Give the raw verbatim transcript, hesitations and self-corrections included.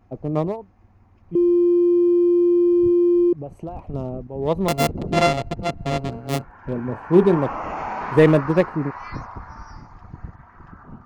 كنا نقعد بس لا احنا بوظنا هو المفروض انك زي ما اديتك في